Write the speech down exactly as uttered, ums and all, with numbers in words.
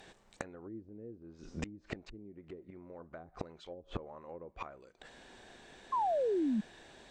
And the reason is, is these continue to get you more backlinks also on autopilot.